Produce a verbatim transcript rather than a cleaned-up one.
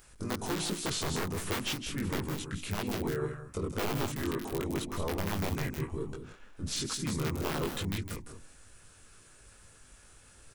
In the course of the summer, the French and Three Rivers became aware that a band of Iroquois was prowling in the neighborhood, and sixty men went out to meet them.